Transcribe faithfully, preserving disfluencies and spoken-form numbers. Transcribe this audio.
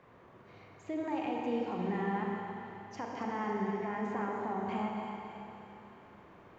ซึ่งในไอจีของนับ ฉัตรธนันท์ ร้านซาวด์ของแพท